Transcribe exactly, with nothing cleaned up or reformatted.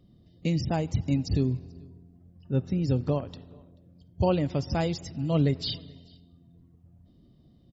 insight into the things of God. Paul emphasized knowledge.